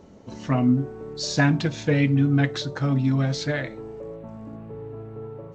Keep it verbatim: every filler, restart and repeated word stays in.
from Santa Fe, New Mexico, U S A.